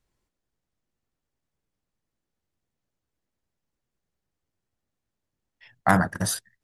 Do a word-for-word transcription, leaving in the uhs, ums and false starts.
Ah, mas tá certo.